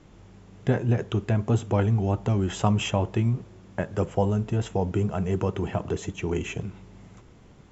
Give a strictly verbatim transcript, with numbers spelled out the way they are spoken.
That led to tempers boiling water with some shouting at the volunteers for being unable to help the situation.